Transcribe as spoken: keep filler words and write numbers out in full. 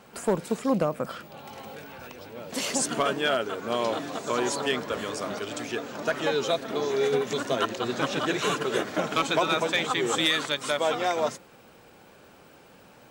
twórców ludowych. Wspaniale, no to jest piękna wiązanka, rzeczywiście takie rzadko y, dostaje, to rzeczywiście wielka niespodzianka. Proszę do nas częściej przyjeżdżać zawsze.